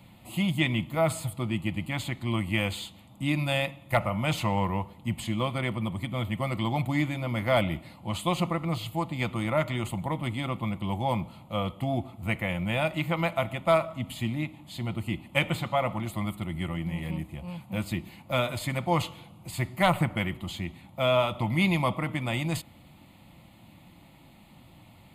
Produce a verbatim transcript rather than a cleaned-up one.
ποιοι γενικά στις αυτοδιοικητικές εκλογές είναι κατά μέσο όρο υψηλότεροι από την εποχή των εθνικών εκλογών, που ήδη είναι μεγάλοι. Ωστόσο, πρέπει να σας πω ότι για το Ηράκλειο, στον πρώτο γύρο των εκλογών ε, του δεκαεννέα, είχαμε αρκετά υψηλή συμμετοχή. Έπεσε πάρα πολύ στον δεύτερο γύρο, είναι η αλήθεια. Έτσι. Ε, συνεπώς, σε κάθε περίπτωση, ε, το μήνυμα πρέπει να είναι